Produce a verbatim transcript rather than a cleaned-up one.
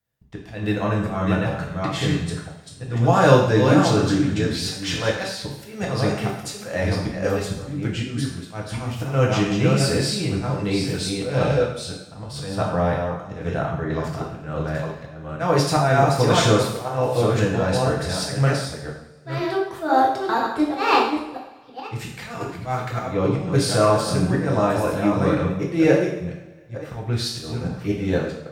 dependent on environmental conditions. In the wild, they usually reproduce like females in captivity reproduce by parthenogenesis without need for sperms. Is that right? David Attenborough, you'll have to know that. Now it's time for the show's final opening iceberg segment. Little quote of the men. If you can't look back at your younger self and realise that you were an idiot, you're probably still an idiot.